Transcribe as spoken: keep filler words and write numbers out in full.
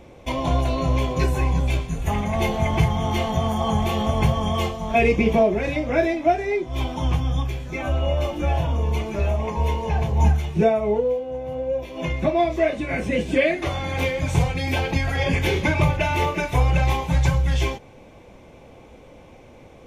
Ready, people? Ready, ready, ready? Yo, come on, brothers and sisters.